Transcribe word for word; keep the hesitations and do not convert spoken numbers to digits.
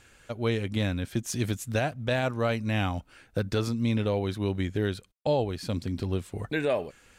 that way again. If it's if it's that bad right now, that doesn't mean it always will be. There is always something to live for. There's always.